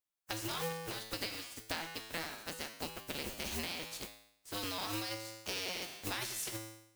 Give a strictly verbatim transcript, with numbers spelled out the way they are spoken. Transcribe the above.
As normas que nós podemos citar aqui para fazer a compra pela internet são normas é, mais